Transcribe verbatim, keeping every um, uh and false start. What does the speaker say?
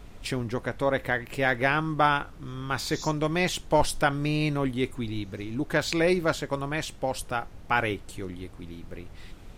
c'è un giocatore che ha gamba, ma secondo me sposta meno gli equilibri. Lucas Leiva secondo me sposta parecchio gli equilibri.